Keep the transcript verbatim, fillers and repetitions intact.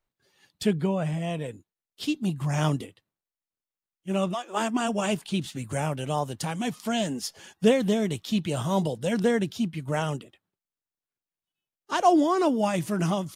to go ahead and keep me grounded. You know, my, my wife keeps me grounded all the time. My friends, they're there to keep you humble. They're there to keep you grounded. I don't want a wife or